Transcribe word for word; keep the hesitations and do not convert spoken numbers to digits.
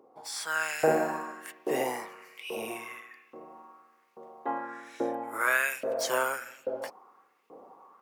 I've been here, wrapped up